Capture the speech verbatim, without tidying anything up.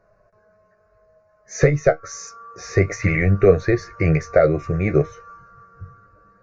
Sesaks se exilió entonces en Estados Unidos.